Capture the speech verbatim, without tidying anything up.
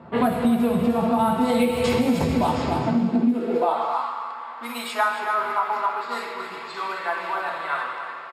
Partito ce la fate e basta, basta. Quindi ci ha creato una buona posizione da guadagnare.